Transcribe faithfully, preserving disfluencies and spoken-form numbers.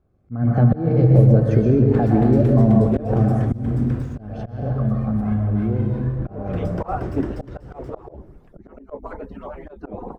منطقه حفاظت شده طبیعی آمبول فرانسیسی در شهر آنتاناناریو قرار دارد.